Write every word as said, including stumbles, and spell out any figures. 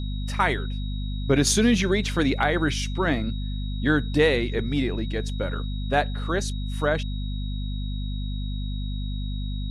tired. But as soon as you reach for the Irish Spring, your day immediately gets better. That crisp, fresh